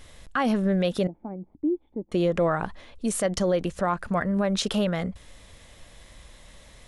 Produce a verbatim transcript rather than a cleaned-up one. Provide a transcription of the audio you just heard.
"I have been making a fine speech to Theodora," he said to Lady Throckmorton when she came in.